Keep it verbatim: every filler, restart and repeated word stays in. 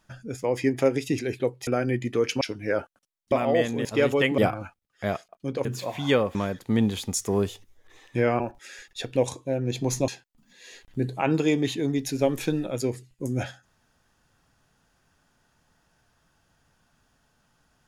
Es war auf jeden Fall richtig. Ich glaube, alleine die Deutsche Mannschaft schon her. War auch. Und also der wollte denke, ja. ja. Und auch, jetzt vier oh. mal mindestens durch. Ja, ich habe noch, ähm, ich muss noch mit André mich irgendwie zusammenfinden. Also um,